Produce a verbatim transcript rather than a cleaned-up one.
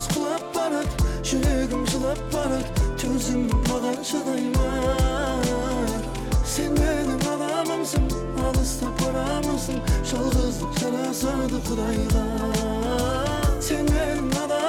Sıkılap barat, yüreğim жылап barat. Tözüm mağan şadayman. Sen benim adamımsın, alısta paramısın. Жалғыздық жарасады Құдайға. Sen benim